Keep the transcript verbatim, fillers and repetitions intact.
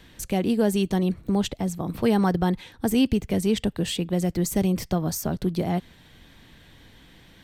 Ezt kell igazítani, most ez van folyamatban, az építkezést a községvezető szerint tavasszal tudja el.